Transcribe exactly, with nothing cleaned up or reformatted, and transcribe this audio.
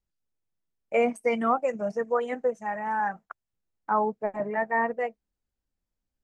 Este, no, que entonces voy a empezar a, a buscar la carta